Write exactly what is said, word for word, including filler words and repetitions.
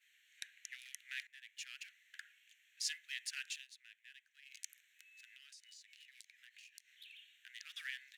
Your magnetic charger simply attaches magnetically. It's a nice and secure connection. And the other end